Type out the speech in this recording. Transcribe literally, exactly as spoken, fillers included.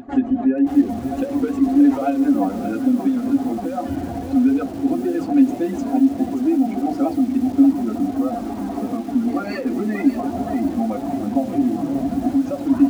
C'est une vérité. Bah, si vous voulez parler à la même, à la fin de payer un peu de repère, vous allez repérer son MySpace pour lui proposer éventuellement savoir son crédit compte ou la quoi. Ouais, venez. Bon, bah, on va pas en faire. Vous pouvez faire son crédit